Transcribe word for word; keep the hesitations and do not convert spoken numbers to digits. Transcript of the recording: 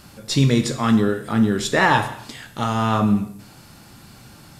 teammates on your on your staff. Um,